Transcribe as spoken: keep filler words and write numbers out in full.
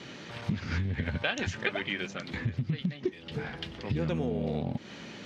誰ですか、ブリードさんって。絶対いないんだよな。いやでも